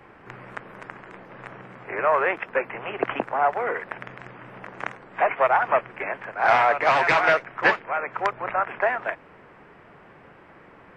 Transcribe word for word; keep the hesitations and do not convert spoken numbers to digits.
You know, they expected me to keep my word. That's what I'm up against, and I don't uh, understand why the court, why the court wouldn't understand that.